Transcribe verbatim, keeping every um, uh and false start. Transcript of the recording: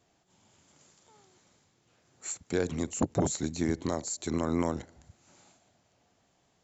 в пятницу после девятнадцати ноль ноль